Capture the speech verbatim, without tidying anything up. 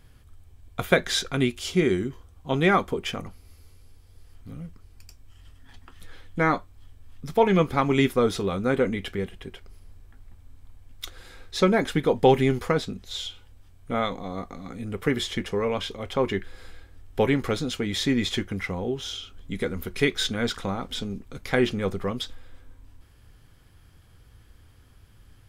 effects and E Q on the output channel. Right. Now, the volume and pan, we leave those alone. They don't need to be edited. So next we've got body and presence. Now, uh, in the previous tutorial, I, I told you body and presence, where you see these two controls. You get them for kicks, snares, claps, and occasionally other drums.